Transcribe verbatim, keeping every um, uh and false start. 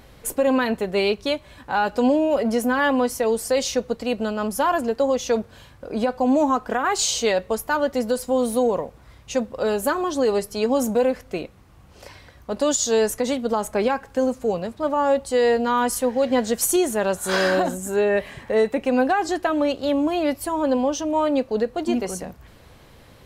експерименти деякі, тому дізнаємося усе, що потрібно нам зараз для того, щоб якомога краще поставитись до свого зору, щоб за можливості його зберегти. Отож, скажіть, будь ласка, як телефони впливають на сьогодні? Адже всі зараз з такими гаджетами, і ми від цього не можемо нікуди подітися. Нікуди.